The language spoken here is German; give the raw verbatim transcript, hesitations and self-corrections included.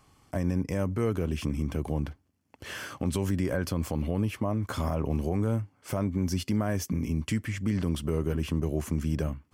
einen eher bürgerlichen Hintergrund. Und so wie die Eltern von Honigmann, Kral und Runge fanden sich die meisten in typisch bildungsbürgerlichen Berufen wieder.